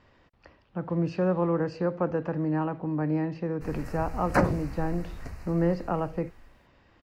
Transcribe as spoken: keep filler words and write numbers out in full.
La Comissió de Valoració pot determinar la conveniència d'utilitzar altres mitjans només a l'efecte